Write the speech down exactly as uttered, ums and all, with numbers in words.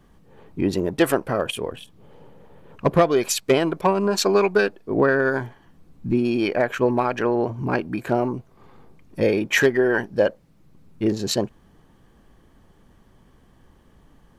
using a different power source. I'll probably expand upon this a little bit, where the actual module might become a trigger that is essentially